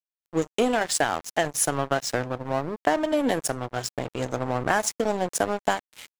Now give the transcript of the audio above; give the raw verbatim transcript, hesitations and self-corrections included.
within ourselves, and some of us are a little more feminine, and some of us may be a little more masculine, and some of that